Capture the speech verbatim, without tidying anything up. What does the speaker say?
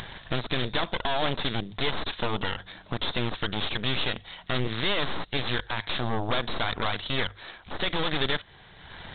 And it's going to dump it all into the dist folder, which stands for distribution. And this is your actual website right here. Let's take a look at the difference.